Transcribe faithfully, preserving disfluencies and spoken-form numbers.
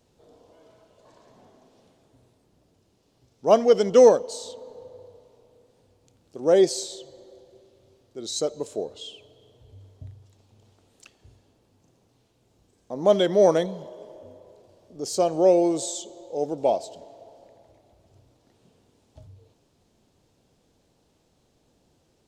Run with endurance the race that is set before us. On Monday morning, the sun rose over Boston.